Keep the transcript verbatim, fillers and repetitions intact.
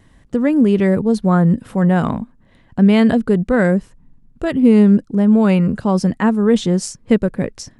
The ringleader was one Fourneau, a man of good birth, but whom Lemoyne calls an avaricious hypocrite.